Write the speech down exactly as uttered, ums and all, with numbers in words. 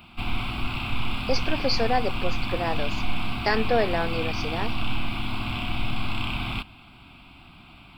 Es profesora de postgrados, tanto en la Universidad